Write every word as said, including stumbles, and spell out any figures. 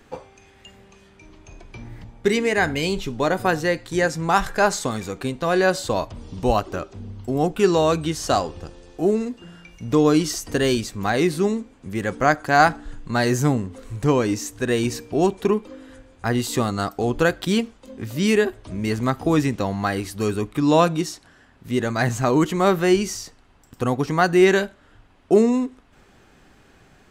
Primeiramente, bora fazer aqui as marcações, ok? Então olha só, bota um Oaklog, salta um, dois, três, mais um, vira pra cá, mais um, dois, três, outro, adiciona outro aqui, vira, mesma coisa, então mais dois Oaklogs, vira mais a última vez, tronco de madeira, um,